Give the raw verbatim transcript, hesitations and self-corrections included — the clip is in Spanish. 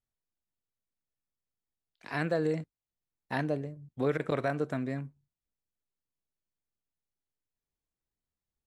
Ándale, ándale. Voy recordando también.